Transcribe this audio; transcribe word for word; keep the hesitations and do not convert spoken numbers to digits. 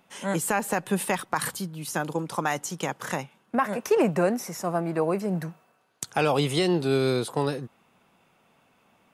Mmh. Et ça, ça peut faire partie du syndrome traumatique après. Marc, mmh. qui les donne, ces cent vingt mille euros? Ils viennent d'où? Alors, ils viennent de ce qu'on a...